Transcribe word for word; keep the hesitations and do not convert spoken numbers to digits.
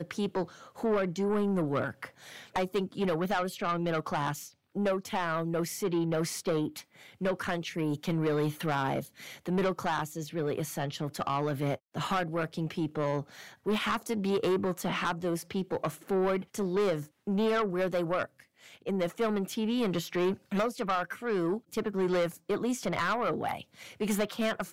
the people who are doing the work. I think, you know, without a strong middle class, no town, no city, no state, no country can really thrive. The middle class is really essential to all of it. The hardworking people, we have to be able to have those people afford to live near where they work. In the film and T V industry, most of our crew typically live at least an hour away because they can't